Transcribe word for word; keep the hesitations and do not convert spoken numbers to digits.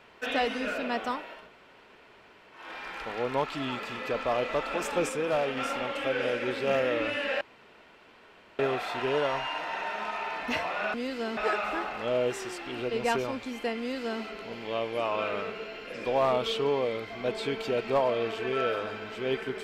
Stade ce matin. Ronan qui, qui, qui apparaît pas trop stressé là, il s'entraîne déjà euh, au filet là. Ouais, c'est ce que j'annonçais. Les garçons hein. qui s'amusent. On devrait avoir euh, droit à un show. Euh, Mathieu qui adore euh, jouer, euh, jouer avec le